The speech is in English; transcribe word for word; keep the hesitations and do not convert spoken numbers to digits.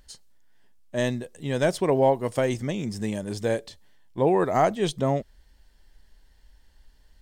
And, you know, that's what a walk of faith means then, is that, Lord, I just don't